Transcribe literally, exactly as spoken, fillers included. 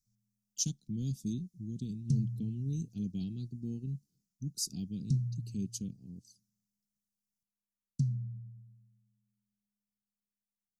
Chuck Murphy wurde in Montgomery, Alabama geboren, wuchs aber in Decatur auf.